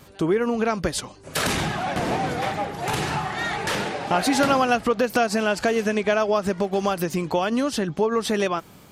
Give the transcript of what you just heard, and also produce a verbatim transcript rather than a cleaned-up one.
tuvieron un gran peso. Así sonaban las protestas en las calles de Nicaragua hace poco más de cinco años. El pueblo se levantó.